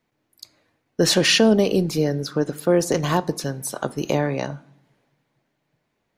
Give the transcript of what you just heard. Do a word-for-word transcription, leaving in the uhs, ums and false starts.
The Shoshone Indians were the first inhabitants of the area.